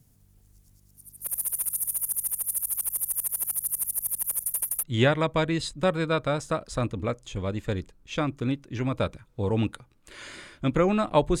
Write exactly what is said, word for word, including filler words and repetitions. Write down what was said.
Iar la Paris, dar de data asta s-a întâmplat ceva diferit și a întâlnit jumătatea, o româncă. Împreună au pus